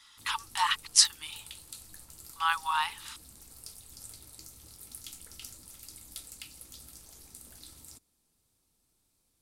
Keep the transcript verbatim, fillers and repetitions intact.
Come back to me, my wife.